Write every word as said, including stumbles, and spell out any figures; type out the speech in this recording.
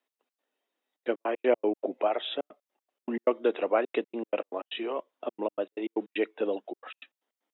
Que vaja a ocupar-se un lloc de treball que tinga relació amb la matèria objecte del curs.